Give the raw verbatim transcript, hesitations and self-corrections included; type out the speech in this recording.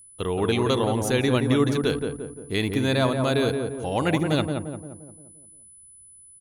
റോഡിലൂടെ റോങ് സൈഡിൽ വണ്ടി ഓടിച്ചിട്ട് എനിക്ക് നേരെ അവന്മാര് ഹോൺ അടിക്കുന്ന കണ്ടു.